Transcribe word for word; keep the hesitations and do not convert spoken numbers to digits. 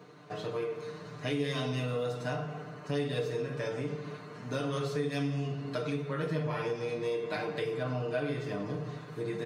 સફાઈ થઈ જાય, અન્ય વ્યવસ્થા થઈ જશે ને ત્યાંથી દર વર્ષે જેમ તકલીફ પડે છે પાણીની ને ટેન્કર મંગાવીએ છીએ અમે એ રીતે